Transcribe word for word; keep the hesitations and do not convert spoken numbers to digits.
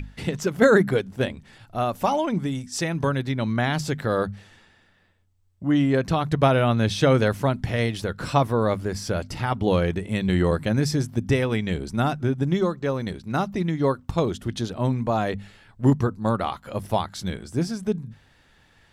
It's a very good thing. Uh, following the San Bernardino massacre, we uh, talked about it on this show, their front page, their cover of this uh, tabloid in New York. And this is the Daily News, not the, the New York Daily News, not the New York Post, which is owned by Rupert Murdoch of Fox News. This is the